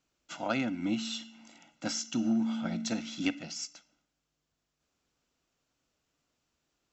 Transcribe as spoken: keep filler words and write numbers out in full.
Ich freue mich, dass du heute hier bist.